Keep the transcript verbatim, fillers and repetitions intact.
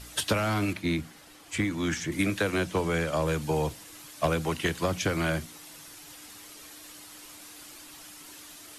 stránky, či už internetové, alebo, alebo tie tlačené.